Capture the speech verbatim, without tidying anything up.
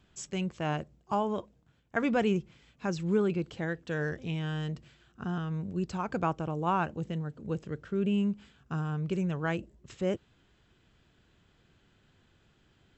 think that all everybody has really good character, and um, we talk about that a lot within rec- with recruiting, um, getting the right fit.